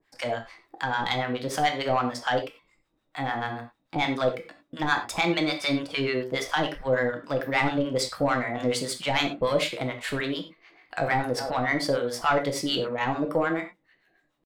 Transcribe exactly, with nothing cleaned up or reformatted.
uh, and we decided to go on this hike. Uh, and like not ten minutes into this hike, we're like rounding this corner, and there's this giant bush and a tree around this corner, so it was hard to see around the corner.